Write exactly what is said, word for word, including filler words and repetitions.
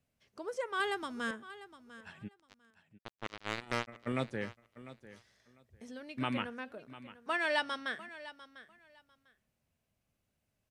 ¿Cómo se llamaba la mamá? No te, no te. Es lo único mamá. que no me acuerdo. Mamá. Bueno, la mamá. Bueno, la mamá.